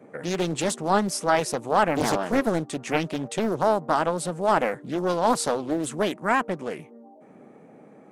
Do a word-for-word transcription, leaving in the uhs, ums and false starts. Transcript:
Eating just one slice of watermelon is equivalent to drinking two whole bottles of water. You will also lose weight rapidly.